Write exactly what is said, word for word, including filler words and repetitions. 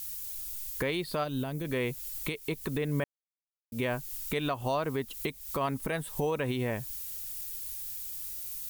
ਕਈ ਸਾਲ ਲੰਘ ਗਏ ਕਿ ਇੱਕ ਦਿਨ ਮੈਂ ਗਿਆ ਕਿ ਲਾਹੌਰ ਵਿੱਚ ਇੱਕ ਕਾਨਫਰੰਸ ਹੋ ਰਹੀ ਹੈ.